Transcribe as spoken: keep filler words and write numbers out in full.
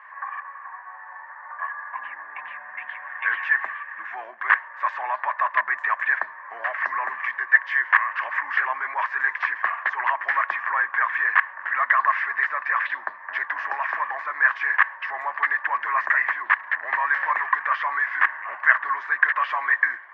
Équipe, nouveau roupé, ça sent la patate à Better Bief. On renfloue la loupe du détective. Je renfloue, j'ai la mémoire sélective. Sur le rap on active la épervier. Puis la garde a fait des interviews. J'ai toujours la foi dans un merdier. Je vois ma bonne étoile de la Skyview. On a les panneaux que t'as jamais vus. On perd de l'oseille que t'as jamais eu.